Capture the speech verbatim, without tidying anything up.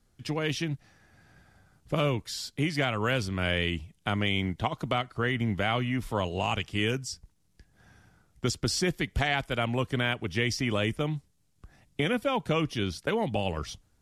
situation. Folks, he's got a resume. I mean, talk about creating value for a lot of kids. The specific path that I'm looking at with J C Latham, N F L coaches, they want ballers.